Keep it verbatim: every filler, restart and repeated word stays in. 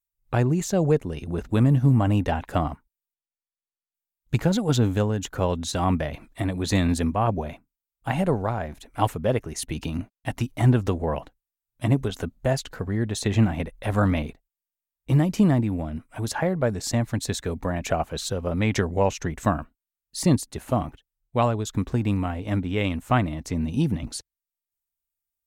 by Lisa Whitley with women who money dot com. Because it was a village called Zombe and it was in Zimbabwe, I had arrived, alphabetically speaking, at the end of the world, and it was the best career decision I had ever made. In nineteen ninety-one, I was hired by the San Francisco branch office of a major Wall Street firm, since defunct, while I was completing my M B A in finance in the evenings.